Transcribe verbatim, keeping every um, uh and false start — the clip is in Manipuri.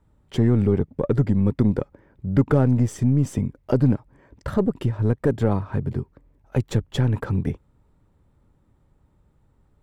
ꯆꯌꯣꯜ ꯂꯣꯏꯔꯛꯄ ꯑꯗꯨꯒꯤ ꯃꯇꯨꯡꯗ ꯗꯨꯀꯥꯟꯒꯤ ꯁꯤꯟꯃꯤꯁꯤꯡ ꯑꯗꯨꯅ ꯊꯕꯛꯀꯤ ꯍꯜꯂꯛꯀꯗ꯭ꯔꯥ ꯍꯥꯏꯕꯗꯨ ꯑꯩ ꯆꯞ ꯆꯥꯅ ꯈꯪꯗꯦ꯫